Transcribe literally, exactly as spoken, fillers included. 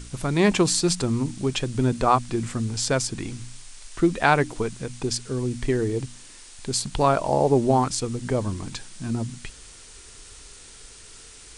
The financial system, which had been adopted from necessity, proved adequate at this early period to supply all the wants of the government and of the people.